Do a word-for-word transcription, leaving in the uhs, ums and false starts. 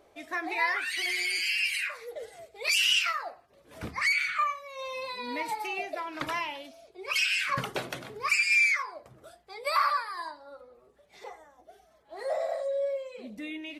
You come here, please. No! Miss T is on the way. No! No! No! Do you need